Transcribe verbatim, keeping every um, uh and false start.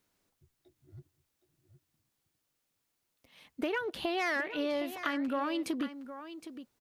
They don't care if I'm going to be